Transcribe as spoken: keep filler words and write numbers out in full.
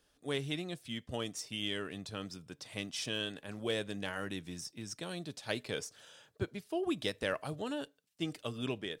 We're hitting a few points here in terms of the tension and where the narrative is, is going to take us. But before we get there, I want to think a little bit